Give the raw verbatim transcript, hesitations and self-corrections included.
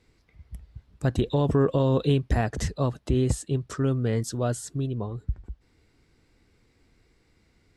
But the overall impact of these improvements was minimal.